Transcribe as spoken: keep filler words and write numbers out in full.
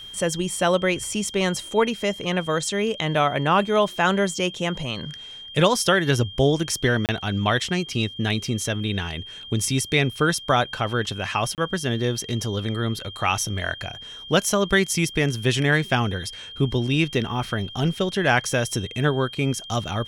as we celebrate C-SPAN's forty-fifth anniversary and our inaugural Founders Day campaign. It all started as a bold experiment on March nineteenth, nineteen seventy-nine, when C-SPAN first brought coverage of the House of Representatives into living rooms across America. Let's celebrate C-SPAN's visionary founders who believed in offering unfiltered access to the inner workings of our